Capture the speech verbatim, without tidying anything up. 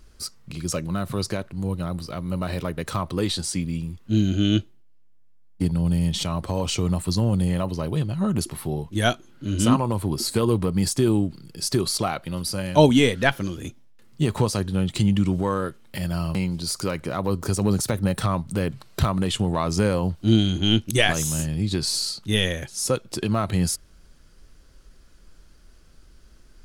Because like when I first got to Morgan, I was I remember I had like that compilation C D. Mm-hmm. Getting on there, and Sean Paul sure enough was on there, and I was like, wait a minute, I heard this before. Yeah. Mm-hmm. So I don't know if it was filler, but I mean, still, it still slap. You know what I'm saying? Oh yeah, definitely. Yeah, of course. Like, you know, can you do the work? And um, just like I was, because I wasn't expecting that comp that combination with Rozelle. Mm-hmm. Yes. Like, man, he just yeah. Such, in my opinion.